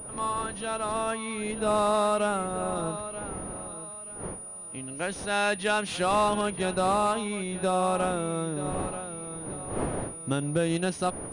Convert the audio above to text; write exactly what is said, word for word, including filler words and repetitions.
ماجرایی دارد این قصه عجب شاه و گدایی دارد من بین صف